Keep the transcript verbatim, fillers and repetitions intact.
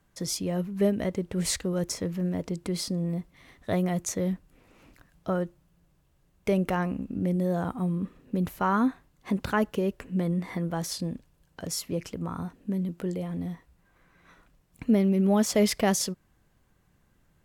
Så siger, hvem er det, du skriver til? Hvem er det, du sådan ringer til? Og dengang mindede om min far. Han drak ikke, men han var sådan også virkelig meget manipulerende. Men min mors ekskæreste,